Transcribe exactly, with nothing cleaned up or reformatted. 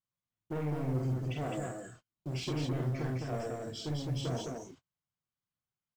Women with a guitar, were singing a campfire and singing songs.